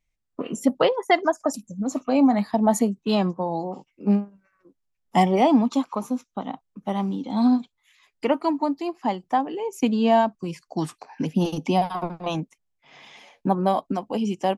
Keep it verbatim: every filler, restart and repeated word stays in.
Pues, se pueden hacer más cositas, ¿no? Se puede manejar más el tiempo. Mm, En realidad hay muchas cosas para, para mirar. Creo que un punto infaltable sería pues Cusco, definitivamente. No, no, no puedes visitar